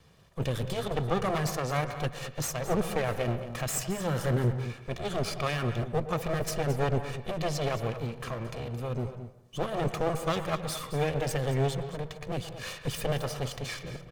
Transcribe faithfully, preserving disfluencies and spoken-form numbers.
Und der regierende Bürgermeister sagte, es sei unfair, wenn Kassiererinnen mit ihren Steuern die Oper finanzieren würden, in die sie ja wohl eh kaum gehen würden. So einen Tonfall gab es früher in der seriösen Politik nicht. Ich finde das richtig schlimm.